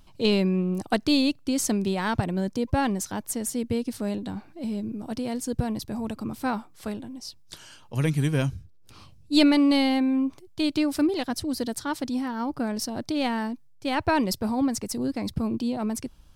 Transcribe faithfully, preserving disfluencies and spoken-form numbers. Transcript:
Øhm, og det er ikke det, som vi arbejder med. Det er børnenes ret til at se begge forældre. Øhm, og det er altid børnenes behov, der kommer før forældrenes. Og hvordan kan det være? Jamen, øh, det, det er jo Familieretshuset, der træffer de her afgørelser, og det er, det er børnenes behov, man skal tage udgangspunkt i, og man skal